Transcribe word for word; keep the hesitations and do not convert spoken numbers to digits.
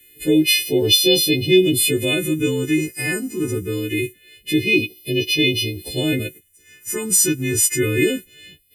approach for assessing human survivability and livability to heat in a changing climate. From Sydney, Australia,